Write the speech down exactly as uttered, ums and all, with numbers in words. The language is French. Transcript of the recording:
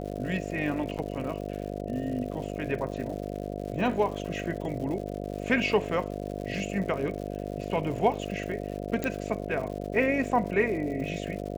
Lui, c'est un entrepreneur. Il construit des bâtiments. Viens voir ce que je fais comme boulot. Fais le chauffeur, juste une période, histoire de voir ce que je fais. Peut-être que ça te plaira. Et ça me plaît et j'y suis.